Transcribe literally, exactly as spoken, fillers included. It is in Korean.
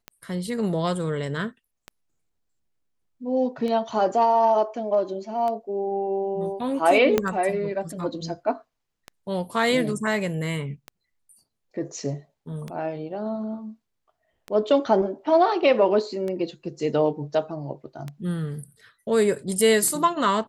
간식은 뭐가 좋을래나? 뭐, 그냥 과자 같은 거 좀 뭐 사고, 뻥튀기 과일? 같은 과일 것도 같은 거 좀 사고. 살까? 어, 과일도 응, 사야겠네. 그치. 응. 과일이랑, 뭐 좀 간, 편하게 먹을 수 있는 게 좋겠지. 너무 복잡한 거보단. 음. 어, 여- 이제 수박